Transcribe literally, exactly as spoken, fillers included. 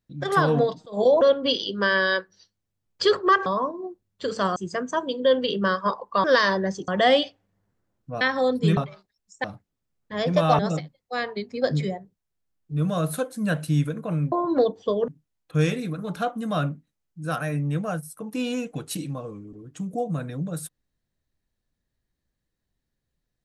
Tức là Châu một số đơn vị mà trước mắt có trụ sở chỉ chăm sóc những đơn vị mà họ có là là chỉ ở đây, vâng. xa hơn thì nếu phải xa. vâng. Đấy, nhưng thế mà còn nó sẽ liên quan đến phí vận chuyển. nếu mà xuất sinh nhật thì vẫn còn Có một số thuế thì vẫn còn thấp, nhưng mà dạo này nếu mà công ty của chị mà ở Trung Quốc mà nếu mà